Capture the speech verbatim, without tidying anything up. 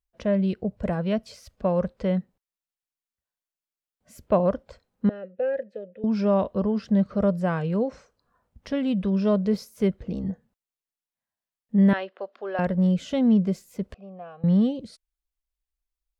zaczęli uprawiać sporty. Sport ma bardzo dużo różnych rodzajów, czyli dużo dyscyplin. Najpopularniejszymi dyscyplinami